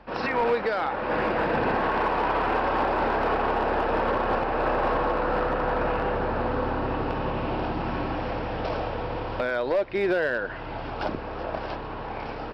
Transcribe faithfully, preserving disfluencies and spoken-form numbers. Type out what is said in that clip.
Let's see what we got. Well, looky there.